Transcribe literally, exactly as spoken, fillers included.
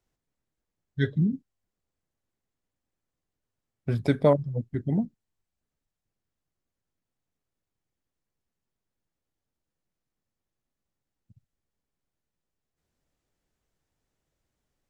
Tu comment? J'étais pas tu comment?